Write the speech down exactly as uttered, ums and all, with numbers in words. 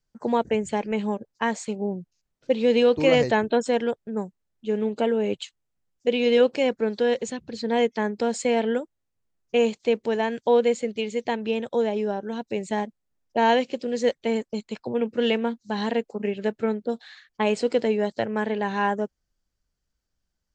como a pensar mejor, ah, según. Pero yo digo ¿Tú que lo has de hecho? tanto hacerlo, no, yo nunca lo he hecho. Pero yo digo que de pronto esas personas de tanto hacerlo, este, puedan o de sentirse tan bien o de ayudarlos a pensar. Cada vez que tú nece- te- estés como en un problema, vas a recurrir de pronto a eso que te ayuda a estar más relajado,